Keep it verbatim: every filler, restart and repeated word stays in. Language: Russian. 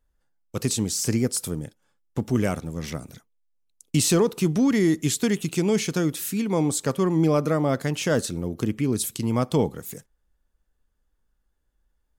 вот этими средствами популярного жанра. И «Сиротки бури» историки кино считают фильмом, с которым мелодрама окончательно укрепилась в кинематографе.